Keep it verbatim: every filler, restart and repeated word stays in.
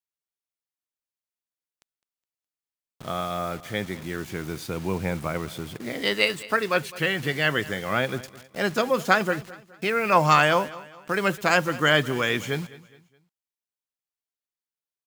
Uh, changing gears here, this uh, Wuhan virus is, it, it's pretty much changing everything, all right? It's, and it's almost time for, here in Ohio, pretty much time for graduation.